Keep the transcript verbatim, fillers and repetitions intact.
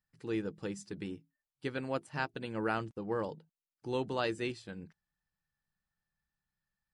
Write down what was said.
exactly the place to be, given what's happening around the world. Globalization,